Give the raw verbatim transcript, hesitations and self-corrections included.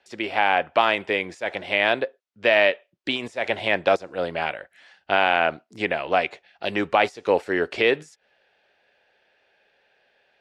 to be had buying things secondhand, that being secondhand doesn't really matter. Um, you know, like a new bicycle for your kids.